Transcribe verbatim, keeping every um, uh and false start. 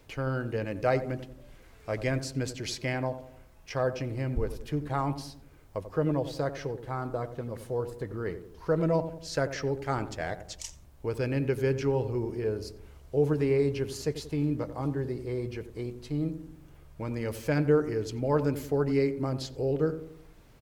turned an indictment against Mister Scannell, charging him with two counts of criminal sexual conduct in the fourth degree. Criminal sexual contact with an individual who is over the age of sixteen but under the age of eighteen, when the offender is more than forty-eight months older